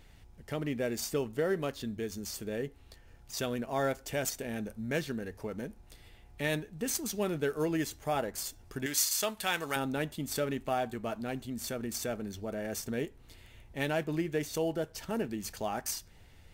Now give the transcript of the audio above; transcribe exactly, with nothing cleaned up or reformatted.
a company that is still very much in business today, selling R F test and measurement equipment. And this was one of their earliest products, produced sometime around nineteen seventy-five to about nineteen seventy-seven is what I estimate. And I believe they sold a ton of these clocks.